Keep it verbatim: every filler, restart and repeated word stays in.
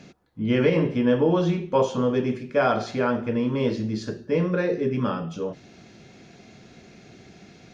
Gli eventi nevosi possono verificarsi anche nei mesi di settembre e di maggio.